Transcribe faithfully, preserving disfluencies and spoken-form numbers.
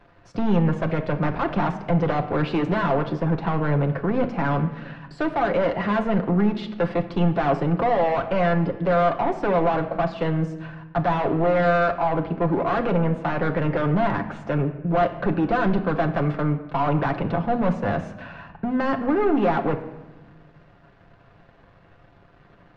Christine, the subject of my podcast, ended up where she is now, which is a hotel room in Koreatown. So far, it hasn't reached the fifteen thousand goal, and there are also a lot of questions about where all the people who are getting inside are going to go next, and what could be done to prevent them from falling back into homelessness. Matt, where are we at with